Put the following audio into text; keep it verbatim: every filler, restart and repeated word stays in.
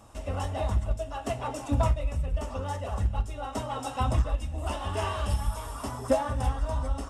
Sebenarnya kamu cuma pengen sekedar belajar, tapi lama-lama kamu jadi kurang ajar. Jangan